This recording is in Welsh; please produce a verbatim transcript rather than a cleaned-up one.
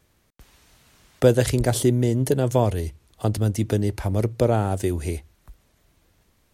Byddech chi'n gallu mynd yn y fory, ond mae'n dibynnu pa mor braf yw hi.